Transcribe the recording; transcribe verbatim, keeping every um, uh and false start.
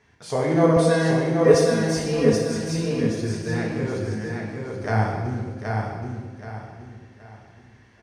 So you know what I'm saying? So you know it's the team. It's the team. It's just that good. It's that good. God, God.